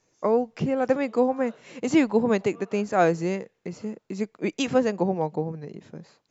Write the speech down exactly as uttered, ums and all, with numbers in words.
Okay lah, then we go home and is it you go home and take the things out is it is it is it we eat first then go home or go home then eat first